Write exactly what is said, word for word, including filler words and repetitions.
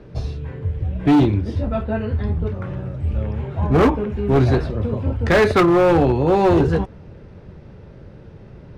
Beans. No? No? What is it? Casserole. Oh. Is it?